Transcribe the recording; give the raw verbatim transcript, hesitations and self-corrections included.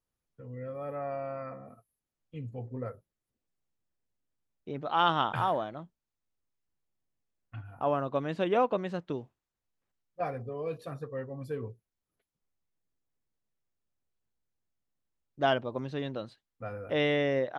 Te voy a dar a impopular. Imp Ajá, ah, bueno. Ajá. Ah, bueno, ¿comienzo yo o comienzas tú? Dale, te doy el chance para que comience vos. Dale, pues comienzo yo entonces. Dale, dale. Eh,